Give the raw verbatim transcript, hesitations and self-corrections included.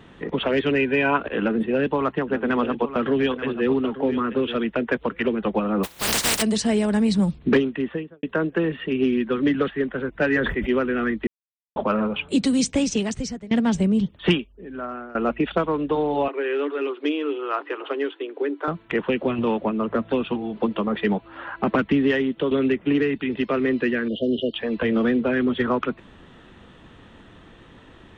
Os hagáis una idea, la densidad de población que tenemos en Portal Rubio es de uno coma dos habitantes por kilómetro cuadrado. ¿Cuántos habitantes hay ahora mismo? veintiséis habitantes y dos mil doscientas hectáreas que equivalen a veinte cuadrados. ¿Y tuvisteis, llegasteis a tener más de mil? Sí, la, la cifra rondó alrededor de los mil hacia los años cincuenta, que fue cuando, cuando alcanzó su punto máximo. A partir de ahí todo en declive y principalmente ya en los años ochenta y noventa hemos llegado prácticamente